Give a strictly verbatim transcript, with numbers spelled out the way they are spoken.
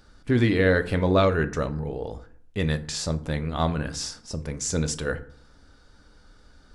Through the air came a louder drum roll, in it something ominous, something sinister.